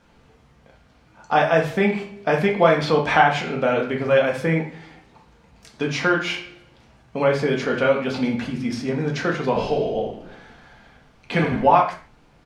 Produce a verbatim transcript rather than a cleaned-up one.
I, I think I think why I'm so passionate about it is because I, I think the church, and when I say the church, I don't just mean P C C, I mean the church as a whole, can walk